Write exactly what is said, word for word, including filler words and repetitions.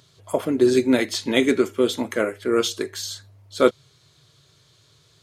often designates negative personal characteristics, such